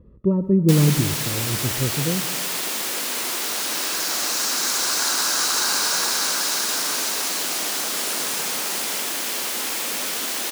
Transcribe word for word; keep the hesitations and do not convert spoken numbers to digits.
Gladly will I do so, answered Percival.